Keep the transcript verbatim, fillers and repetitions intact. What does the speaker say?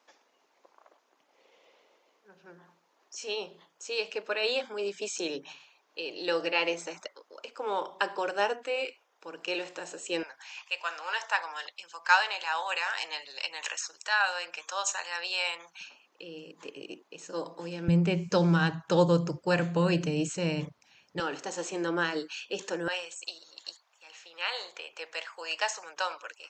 Sí, sí, es que por ahí es muy difícil eh, lograr esa... est- Es como acordarte por qué lo estás haciendo. Que cuando uno está como enfocado en el ahora, en el, en el resultado, en que todo salga bien, eh, te- eso obviamente toma todo tu cuerpo y te dice, no, lo estás haciendo mal, esto no es, y, y- y al final te, te perjudicas un montón, porque